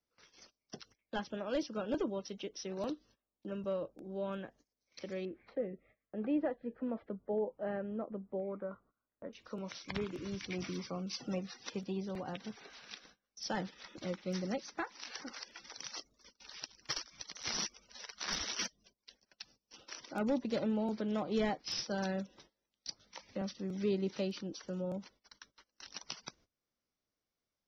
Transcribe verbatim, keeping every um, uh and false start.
Last but not least, we've got another Water Jitsu one, number one three two. And these actually come off the board, um, not the border. They actually come off really easily, these ones, maybe for kiddies or whatever. So, opening the next pack. I will be getting more, but not yet, so you have to be really patient for more.